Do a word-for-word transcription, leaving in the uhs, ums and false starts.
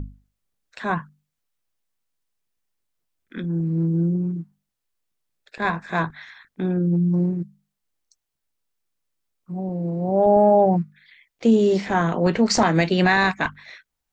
ค่ะอืมค่ะๆอืมโอ้โฮดีค่ะโอ๊ยถูกสอนมาดีมากอะ